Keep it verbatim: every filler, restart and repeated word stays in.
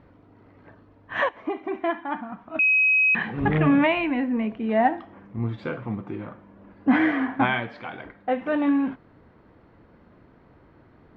Wat gemeen is Nicky, hè? Wat moest ik zeggen van Mattia? Nee, het is kei lekker. Even een...